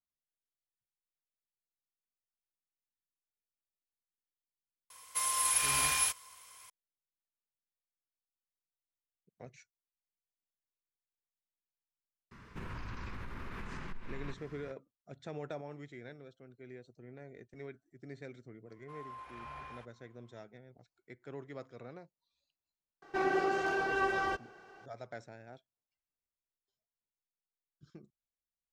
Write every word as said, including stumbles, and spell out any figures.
अच्छा, लेकिन इसमें फिर अच्छा मोटा अमाउंट भी चाहिए ना इन्वेस्टमेंट के लिए। ऐसा थोड़ी ना है, इतनी बड़ी इतनी सैलरी थोड़ी पड़ गई मेरी कि इतना पैसा एकदम से आ गया मेरे पास। एक करोड़ की बात कर रहा है ना, एक करोड़ तो बहुत ज्यादा पैसा है यार।